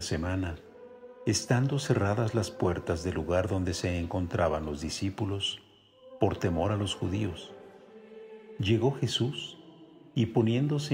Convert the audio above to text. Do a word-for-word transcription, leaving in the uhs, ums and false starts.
semana, estando cerradas las puertas del lugar donde se encontraban los discípulos, por temor a los judíos, llegó Jesús y poniéndose